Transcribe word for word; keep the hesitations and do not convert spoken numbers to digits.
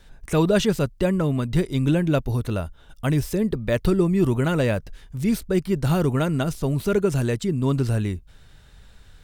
चौदाशे सत्त्याण्णऊ मध्ये इंग्लंडला पोहोचला आणि सेंट बॅथोलोम्यू रुग्णालयात वीस पैकी दहा रुग्णांना संसर्ग झाल्याची नोंद झाली.